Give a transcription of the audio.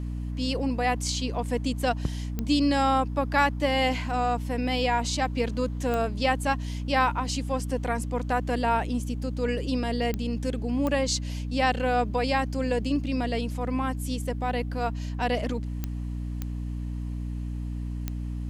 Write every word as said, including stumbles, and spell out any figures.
Un băiat și o fetiță. Din păcate, femeia și-a pierdut viața. Ea a și fost transportată la Institutul I M L din Târgu Mureș, iar băiatul, din primele informații, se pare că are rupt